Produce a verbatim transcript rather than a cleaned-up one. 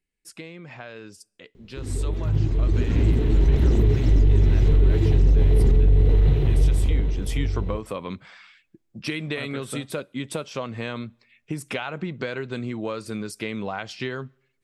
this game has just so much of a bigger leap in that direction that it's, it's just huge. It's huge for both of them. Jayden Daniels, you, t- you touched on him. He's got to be better than he was in this game last year.